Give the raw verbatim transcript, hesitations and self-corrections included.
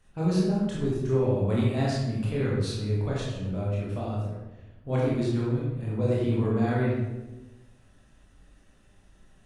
I was about to withdraw when he asked me carelessly a question about your father, what he was doing, and whether he were married.